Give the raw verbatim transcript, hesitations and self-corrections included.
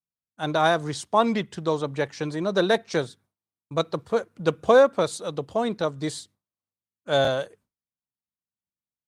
and I have responded to those objections in other lectures. But the, the purpose, uh, the point of this uh,